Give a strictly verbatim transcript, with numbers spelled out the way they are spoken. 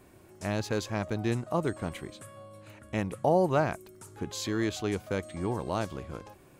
as has happened in other countries. And all that could seriously affect your livelihood.